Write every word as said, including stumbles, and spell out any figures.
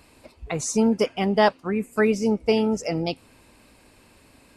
I seem to end up rephrasing things and make